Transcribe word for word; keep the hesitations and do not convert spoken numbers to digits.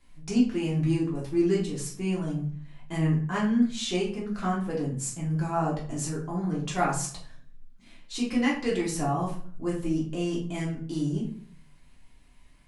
deeply imbued with religious feeling and an unshaken confidence in God as her only trust. She connected herself with the A M E,